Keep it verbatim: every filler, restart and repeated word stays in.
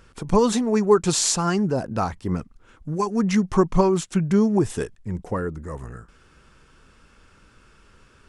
Supposing we were to sign that document, what would you propose to do with it? Inquired the governor.